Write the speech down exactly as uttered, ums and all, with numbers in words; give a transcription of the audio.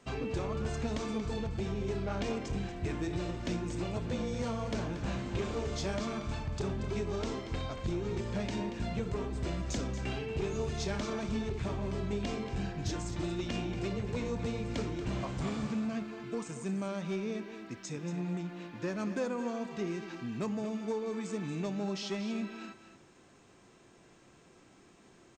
When darkness comes, I'm gonna be a light. Every little thing's gonna be alright. Give up, child, don't give up. I feel your pain, your road's been tough. Give up, child, I hear you calling me. Just believe and you will be free. All through the night, voices in my head, they're telling me that I'm better off dead. No more worries and no more shame.